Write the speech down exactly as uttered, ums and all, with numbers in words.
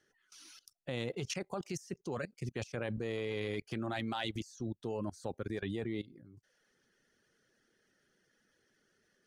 Eh, e c'è qualche settore che ti piacerebbe, che non hai mai vissuto? Non so, per dire, ieri